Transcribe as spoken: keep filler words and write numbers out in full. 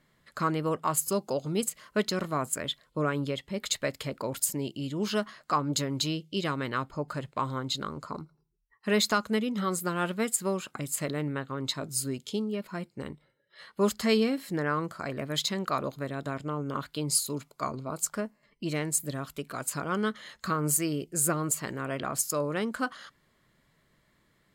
Քանի որ Աստծո կողմից վճռված էր, որ այն երբեք չպետք է կորցնի իր ուժը կամ ջնջի իր ամենափոքր պահանջն անգամ։ Հրեշտակներին հանձնարարվեց, որ այցելեն մեղանչած զույգին եւ հայտնեն, որ թեև նրանք այլևս չեն կարող վերադառնալ նախկին սուրբ կալվածքը, իրենց դրախտի կացարանը, քանզի զանց են արել Աստծո օրենքը,